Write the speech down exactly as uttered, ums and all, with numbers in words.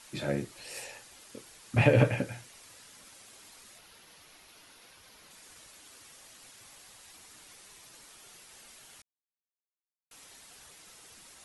is hij...